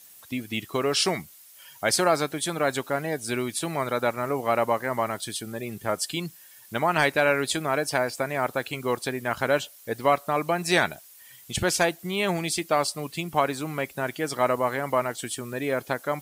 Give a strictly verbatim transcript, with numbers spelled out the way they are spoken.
Ակտիվ դիրքորոշում։ Այսօր Ազատություն ռադիոկայանի հետ զրույցում անդրադառնալով Ղարաբաղյան բանակցությունների ընթացքին նման հայտարարություն արեց Հայաստանի արտաքին գործերի նախարար Էդվարդ Նալբանդյանը։ Ինչպես հայտնի է, հունիսի տասնութին Փարիզում մեկնարկեց Ղարաբաղյան բանակցությունների հերթական